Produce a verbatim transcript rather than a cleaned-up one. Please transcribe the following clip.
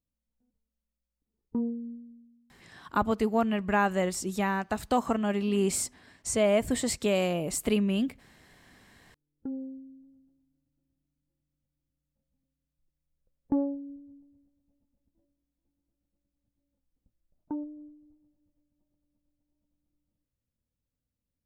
από τη Warner Brothers για ταυτόχρονο release σε αίθουσες και streaming.